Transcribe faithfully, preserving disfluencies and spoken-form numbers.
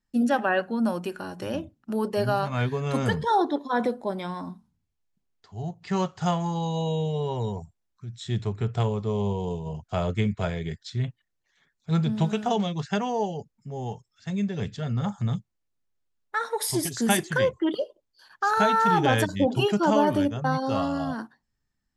닌자 말고는 어디 가야 돼? 음. 뭐 닌자 내가 말고는 도쿄타워도 가야 될 거냐? 도쿄타워. 그렇지, 도쿄타워도 가긴 봐야겠지. 아, 근데 도쿄타워 음, 말고 새로 뭐 생긴 데가 있지 않나? 하나? 아, 도쿄 혹시 그 스카이트리. 스카이트리? 아, 스카이트리 맞아. 가야지. 거기 가봐야 도쿄타워를 왜 갑니까? 되겠다.